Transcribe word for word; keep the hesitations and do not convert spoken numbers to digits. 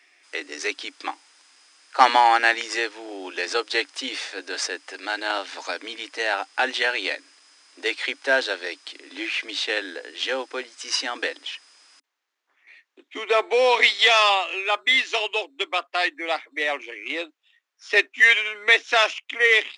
et des équipements. Comment analysez-vous les objectifs de cette manœuvre militaire algérienne? Décryptage avec Luc Michel, géopoliticien belge. Tout d'abord, il y a la mise en ordre de bataille de l'armée algérienne. C'est un message clair